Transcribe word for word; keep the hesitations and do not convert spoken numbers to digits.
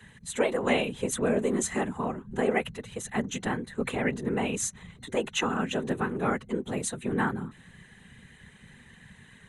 Straightway his worthiness Herhor directed his adjutant, who carried the mace, to take charge of the vanguard in place of Eunana.